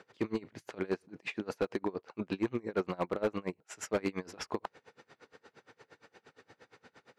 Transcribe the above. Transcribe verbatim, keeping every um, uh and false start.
каким мне и представляется две тысячи двадцатый год. Длинный, разнообразный, со своими заскоками.